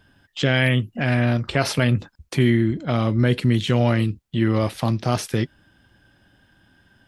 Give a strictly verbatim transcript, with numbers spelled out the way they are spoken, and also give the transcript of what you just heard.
Jane and Kathleen, to uh, make me join your fantastic